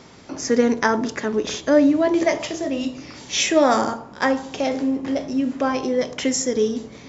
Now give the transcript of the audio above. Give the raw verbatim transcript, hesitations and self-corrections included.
So then I'll become rich. Oh, you want electricity? Sure, I can let you buy electricity.